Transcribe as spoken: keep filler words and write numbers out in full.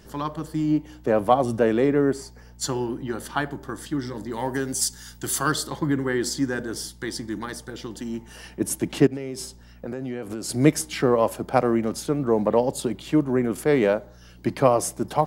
Encephalopathy, there are vasodilators, so you have hypoperfusion of the organs. The first organ where you see that is basically my specialty. It's the kidneys. And then you have this mixture of hepatorenal syndrome, but also acute renal failure, because the toxin